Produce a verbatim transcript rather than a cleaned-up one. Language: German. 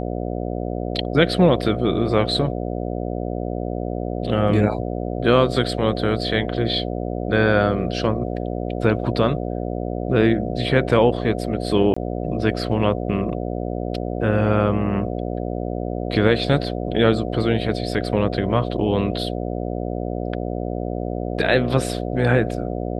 Sechs Monate, w- sagst du? Ähm, Ja, ja, sechs Monate hört sich eigentlich ähm, schon sehr gut an. Weil ich hätte auch jetzt mit so sechs Monaten ähm, gerechnet. Ja, also persönlich hätte ich sechs Monate gemacht und äh, was mir halt